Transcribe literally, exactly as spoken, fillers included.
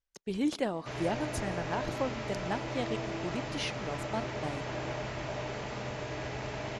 behielt er auch während seiner nachfolgenden langjährigen politischen Laufbahn bei.